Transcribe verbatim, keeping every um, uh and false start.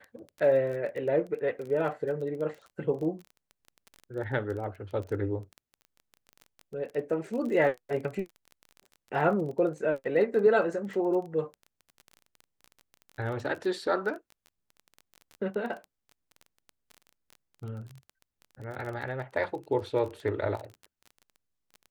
آآ اللعيب بيلعب في ريال مدريد بيلعب في خط الهجوم؟ لأ ما بيلعبش في خط الهجوم. أنت المفروض يعني كان في أهم من كل تسأل اللعيب ده بيلعب أسامي في أوروبا؟ أنا ما سألتش السؤال ده؟ إمم. أنا أنا أنا محتاج آخُد كورسات في الألعاب.